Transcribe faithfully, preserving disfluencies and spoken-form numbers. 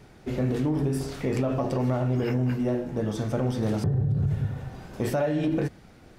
Virgen de Lourdes, que es la patrona a nivel mundial de los enfermos y de las... Estar ahí